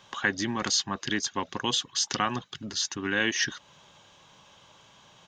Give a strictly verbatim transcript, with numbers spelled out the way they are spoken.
Необходимо рассмотреть вопрос о странах, предоставляющих